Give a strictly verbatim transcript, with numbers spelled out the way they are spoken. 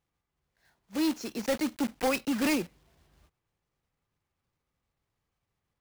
Выйти из этой тупой игры!